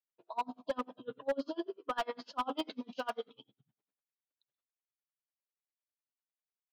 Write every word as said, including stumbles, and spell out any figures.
of the proposal by a solid majority.